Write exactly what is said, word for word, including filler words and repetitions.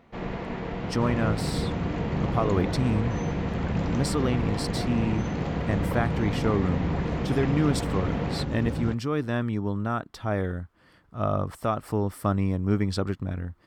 Join us, Apollo eighteen, Miscellaneous Tea, and Factory Showroom to their newest photos, and if you enjoy them, you will not tire of thoughtful, funny, and moving subject matter.